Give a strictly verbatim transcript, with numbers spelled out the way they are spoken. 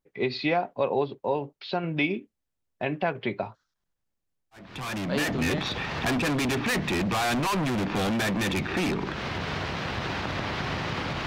Asia और option D Antarctica. Tiny magnets and can be deflected by a non-uniform magnetic field.